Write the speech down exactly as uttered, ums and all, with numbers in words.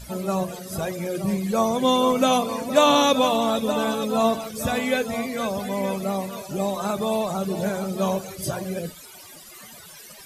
الله سيدي يا مولا يا أبا عبد الله سيدي يا مولا يا أبا عبد الله سيدي